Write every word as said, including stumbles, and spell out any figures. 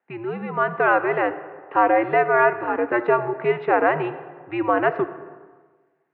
तिनूय विमानतळावेल्यान थारायल्ल्या वेळार भारताच्या मुखेल शारांनी विमानां सुट